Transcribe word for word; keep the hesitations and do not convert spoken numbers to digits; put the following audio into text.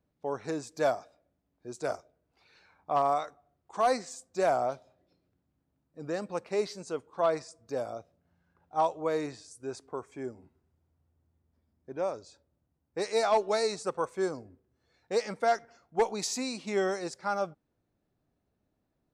for his death. His death. Uh, Christ's death and the implications of Christ's death outweighs this perfume. It does. It, it outweighs the perfume. It, in fact, what we see here is kind of